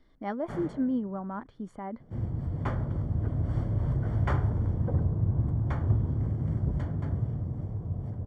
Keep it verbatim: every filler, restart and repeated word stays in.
"Now listen to me, Wilmot," he said.